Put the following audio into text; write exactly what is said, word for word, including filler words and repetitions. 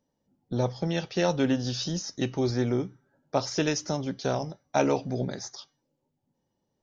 La première pierre de l'édifice est posée le par Célestin Ducarne, alors bourgmestre.